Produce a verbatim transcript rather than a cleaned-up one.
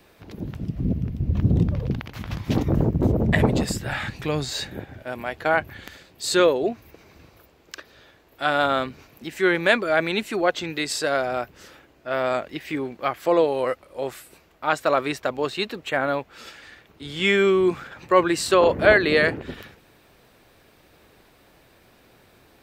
Let me just uh, close uh, my car. So um, if you remember, I mean, if you're watching this, uh, uh, if you are a follower of Hasta La Vista Boss YouTube channel, you probably saw earlier